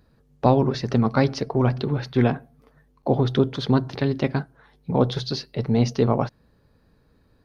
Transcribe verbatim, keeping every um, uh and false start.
Paulus ja tema kaitsja kuulati uuesti üle, kohus tutvus materjalidega ning otsustas, et meest ei vabastata.